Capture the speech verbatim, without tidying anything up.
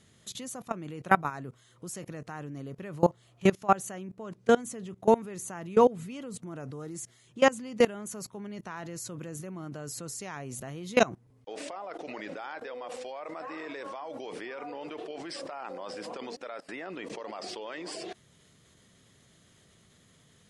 Justiça, Família e Trabalho. O secretário Nelê Prevot reforça a importância de conversar e ouvir os moradores e as lideranças comunitárias sobre as demandas sociais da região. O Fala Comunidade é uma forma de elevar o governo onde o povo está. Nós estamos trazendo informações